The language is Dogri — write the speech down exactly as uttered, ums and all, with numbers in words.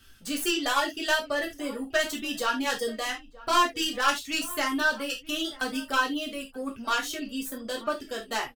जिसी लाल किला परख दे रूपै च बी जानेआ जंदा ऐ, भारती राश्ट्री सैना दे केईं अधिकारियें दे कोर्ट मार्शल गी संदर्भत करदा ऐ।